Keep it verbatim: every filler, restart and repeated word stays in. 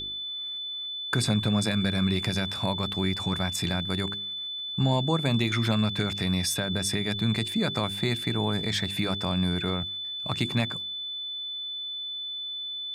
Köszöntöm az Emberemlékezet hallgatóit, Horváth Szilárd vagyok. Ma a Borvendék Zsuzsanna történésszel beszélgetünk egy fiatal férfiról és egy fiatal nőről, akiknek